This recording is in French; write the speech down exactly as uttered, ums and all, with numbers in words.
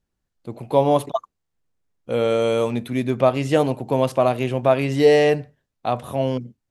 Donc on commence par, euh, on est tous les deux parisiens, donc on commence par la région parisienne. Après, on,